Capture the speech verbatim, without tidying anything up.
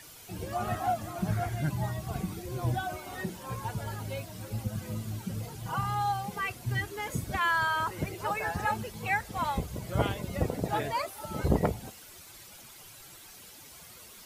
Oh my goodness, uh, enjoy yourself, be careful. Right.